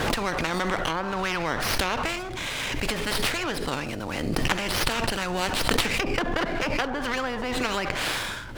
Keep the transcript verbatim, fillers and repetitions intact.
to work, and I remember on the way to work stopping because this tree was blowing in the wind, and I stopped and I watched the tree, and I had this realization of like,